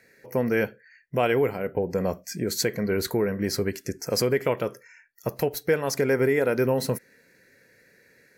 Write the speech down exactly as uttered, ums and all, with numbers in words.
Om det varje år här i podden att just secondary scoring blir så viktigt. Alltså det är klart att, att toppspelarna ska leverera, det är de som